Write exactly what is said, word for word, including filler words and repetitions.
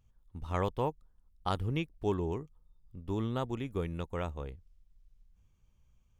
ভাৰতক আধুনিক পোলোৰ দোলনা বুলি গণ্য কৰা হয়।